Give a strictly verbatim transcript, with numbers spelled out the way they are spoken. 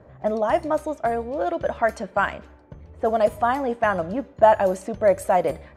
and live mussels are a little bit hard to find. So when I finally found them, you bet I was super excited